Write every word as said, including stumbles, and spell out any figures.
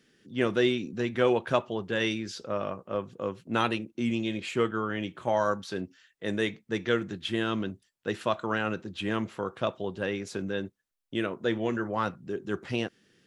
you know, they, they go a couple of days uh, of, of not eating any sugar or any carbs. And, and they, they go to the gym and they fuck around at the gym for a couple of days. And then, you know, they wonder why their, their pants